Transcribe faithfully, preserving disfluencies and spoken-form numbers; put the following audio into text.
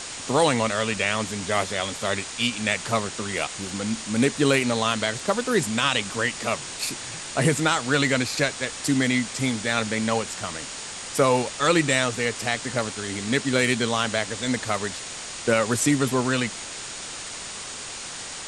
throwing on early downs, and Josh Allen started eating that cover three up. He was man- manipulating the linebackers. Cover three is not a great coverage. Like, it's not really going to shut that too many teams down if they know it's coming. So early downs, they attacked the cover three. He manipulated the linebackers in the coverage. The receivers were really